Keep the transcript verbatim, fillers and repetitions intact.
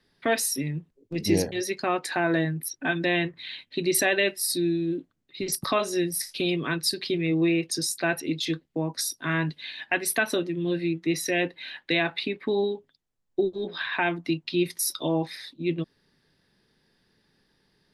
person with his Yeah. musical talent. And then he decided to, his cousins came and took him away to start a jukebox. And at the start of the movie, they said there are people who have the gifts of, you know,